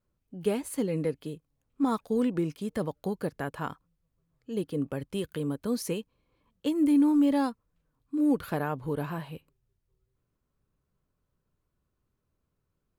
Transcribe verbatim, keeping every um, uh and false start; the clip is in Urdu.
گیس سلنڈر کے معقول بل کی توقع کرتا تھا، لیکن بڑھتی قیمتوں سے ان دنوں میرا موڈ خراب ہو رہا ہے۔